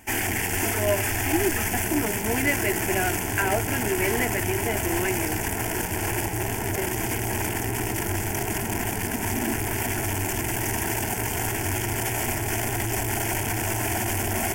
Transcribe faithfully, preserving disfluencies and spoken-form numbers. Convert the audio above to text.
Tipo, siento que estás como muy dependiente, pero a otro nivel dependiente de tu dueño.